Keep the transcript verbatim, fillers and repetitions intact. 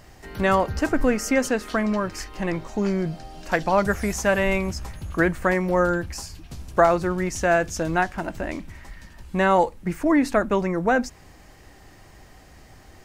Now, typically C S S frameworks can include typography settings, grid frameworks, browser resets, and that kind of thing. Now, before you start building your website,